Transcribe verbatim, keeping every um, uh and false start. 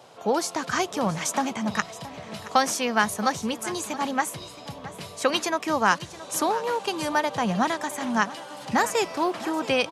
こうした快挙を成し遂げたのか。今週はその秘密に迫ります。初日の今日は創業家に生まれた山中さんがなぜ東京で